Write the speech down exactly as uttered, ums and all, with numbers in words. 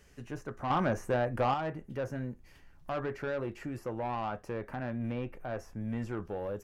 It's just a promise that God doesn't arbitrarily choose the law to kind of make us miserable. It's